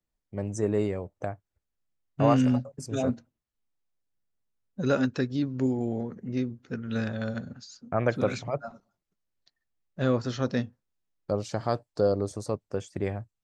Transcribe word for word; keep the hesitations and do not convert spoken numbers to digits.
منزلية وبتاع، أو عشان امم بس مش لا أكتر. لا، انت جيب و... جيب ال عندك اسم ترشيحات؟ بتاع. ايوه، تشرح ايه؟ ترشيحات لصوصات تشتريها.